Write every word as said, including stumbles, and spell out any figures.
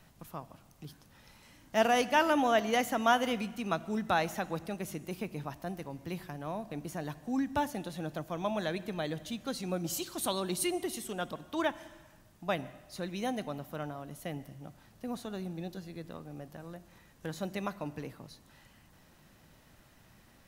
Por favor, listo. Erradicar la modalidad esa madre, víctima, culpa, esa cuestión que se teje que es bastante compleja, ¿no? Que empiezan las culpas, entonces nos transformamos en la víctima de los chicos y decimos, mis hijos adolescentes es una tortura. Bueno, se olvidan de cuando fueron adolescentes, ¿no? Tengo solo diez minutos, así que tengo que meterle, pero son temas complejos.